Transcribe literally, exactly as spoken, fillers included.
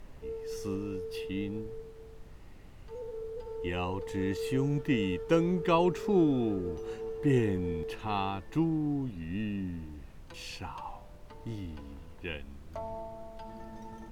思亲。遥知兄弟登高处，遍插茱萸少一人。